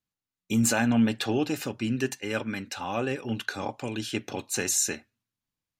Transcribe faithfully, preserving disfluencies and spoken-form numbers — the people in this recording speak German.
In seiner Methode verbindet er mentale und körperliche Prozesse.